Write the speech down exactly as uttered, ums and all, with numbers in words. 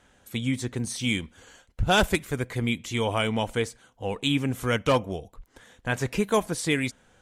for you to consume. Perfect for the commute to your home office or even for a dog walk. Now, to kick off the series,